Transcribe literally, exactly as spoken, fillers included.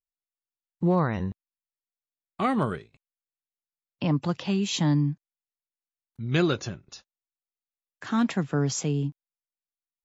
Warren. Armory. Implication. Militant. Controversy.